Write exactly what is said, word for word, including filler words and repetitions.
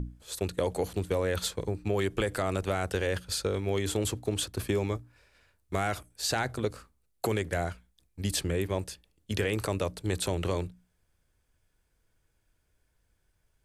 stond ik elke ochtend wel ergens op mooie plekken aan het water, ergens uh, mooie zonsopkomsten te filmen. Maar zakelijk kon ik daar niets mee, want iedereen kan dat met zo'n drone.